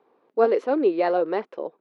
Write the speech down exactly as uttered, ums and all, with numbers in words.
Well, it's only yellow metal.